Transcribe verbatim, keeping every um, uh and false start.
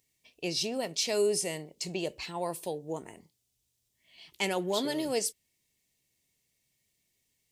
is you have chosen to be a powerful woman. And a woman True. who is